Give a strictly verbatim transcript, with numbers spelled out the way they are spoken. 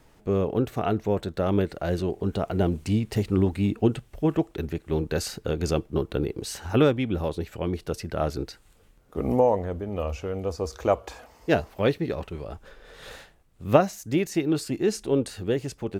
und verantwortet damit also unter anderem die Technologie- und Produktentwicklung des äh, gesamten Unternehmens. Hallo Herr Bibelhausen, ich freue mich, dass Sie da sind. Guten Morgen, Herr Binder. Schön, dass das klappt. Ja, freue ich mich auch drüber. Was D C Industrie ist und welches Potenzial